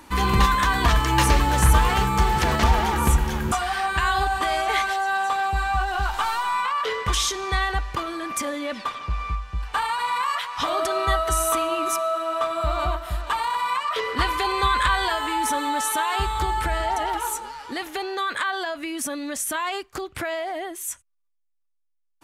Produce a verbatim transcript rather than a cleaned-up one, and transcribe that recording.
Recycle press.